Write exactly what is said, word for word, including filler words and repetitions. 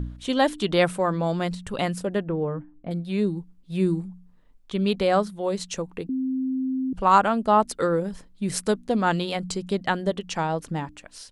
She left you there for a moment to answer the door, and you, you, Jimmie Dale's voice choked again. Plot on God's earth, you slipped the money and ticket under the child's mattress.